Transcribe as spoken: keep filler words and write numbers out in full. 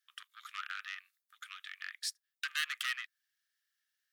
What can I add in? What can I do next? And then again, it